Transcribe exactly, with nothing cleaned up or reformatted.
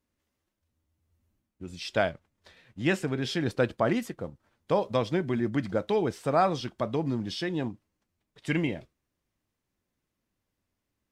Зачитаю. Если вы решили стать политиком, то должны были быть готовы сразу же к подобным решениям, к тюрьме.